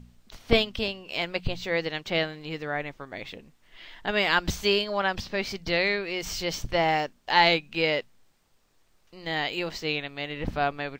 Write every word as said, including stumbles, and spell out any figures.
thinking and making sure that I'm telling you the right information. I mean, I'm seeing what I'm supposed to do. It's just that I get... Nah, you'll see in a minute if I'm able